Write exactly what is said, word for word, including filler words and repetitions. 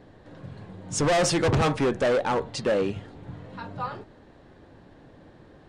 So what else have you got planned for your day out today? Have fun.